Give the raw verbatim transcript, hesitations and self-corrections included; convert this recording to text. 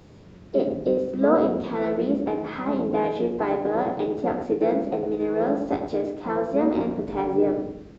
It is low in calories and high in dietary fibre antioxidants and minerals such as calcium and potassium.